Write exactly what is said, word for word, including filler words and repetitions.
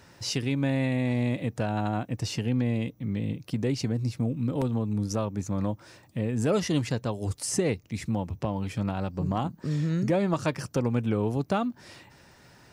שירים, את, ה, את השירים כדי שבאמת נשמעו מאוד מאוד מוזר בזמנו. זה לא שירים שאתה רוצה לשמוע בפעם הראשונה על הבמה, גם אם אחר כך אתה לומד לאהוב אותם.